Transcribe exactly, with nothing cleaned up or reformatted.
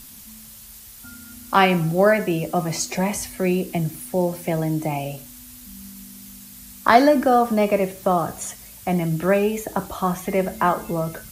I am worthy of a stress-free and fulfilling day. I let go of negative thoughts and embrace a positive outlook